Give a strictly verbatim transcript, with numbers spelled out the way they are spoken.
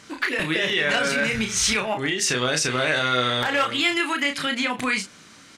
oui, euh, dans une émission. Oui, c'est vrai, c'est vrai. Euh... Alors, rien ne vaut d'être dit en poésie.